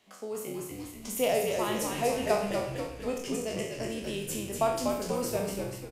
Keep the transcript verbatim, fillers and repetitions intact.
causes to say a fine to how the government would consider alleviating the burden for those women